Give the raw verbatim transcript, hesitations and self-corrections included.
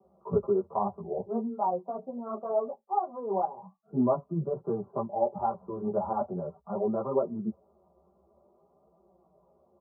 quickly as possible. Ridden by such an girls everywhere. She must be distanced from all paths leading to happiness. I will never let you be